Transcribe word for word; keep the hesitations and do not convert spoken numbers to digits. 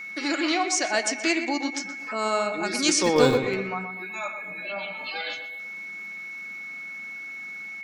Вернемся, а теперь будут э, огни святого Вильма.